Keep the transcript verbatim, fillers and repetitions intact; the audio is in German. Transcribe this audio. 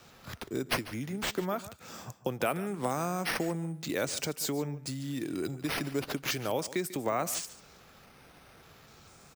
äh, Zivildienst gemacht und dann war schon die erste Station, die ein bisschen über das Typische hinausgeht. Du warst